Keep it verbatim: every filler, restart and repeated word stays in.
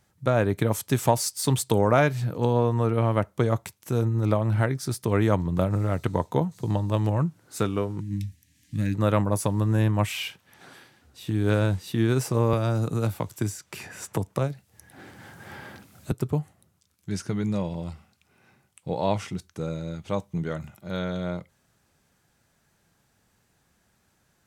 bærekraftig fast som står der, og når du har vært på jakt en lang helg, så står det jammen der når du er tilbake også, på mandag morgen. Selv om verden har ramlet sammen i mars tjue tjue, så det er faktisk stått der etterpå. Vi skal begynne å, å avslutte praten, Bjørn. Eh,